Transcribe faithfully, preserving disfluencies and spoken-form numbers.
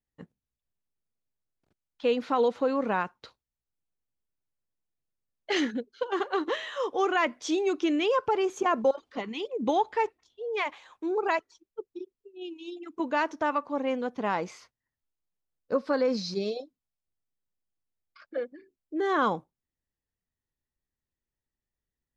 Quem falou foi o rato. O ratinho que nem aparecia a boca, nem boca tinha. Um ratinho pequenininho que o gato tava correndo atrás. Eu falei, gente, não.